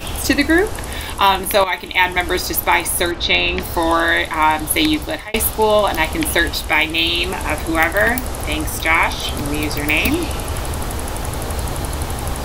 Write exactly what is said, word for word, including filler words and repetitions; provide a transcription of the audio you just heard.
to the group. Um, so I can add members just by searching for, um, say, Euclid High School, and I can search by name of whoever. Thanks, Josh, and the username.